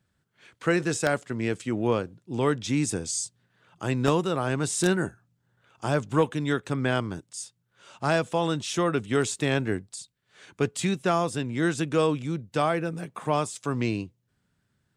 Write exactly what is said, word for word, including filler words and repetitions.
Pray this after me if you would. Lord Jesus, I know that I am a sinner. I have broken your commandments. I have fallen short of your standards. But two thousand years ago, you died on that cross for me.